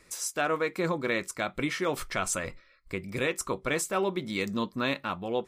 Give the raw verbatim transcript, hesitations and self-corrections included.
starovekého Grécka prišiel v čase, keď Grécko prestalo byť jednotné a bolo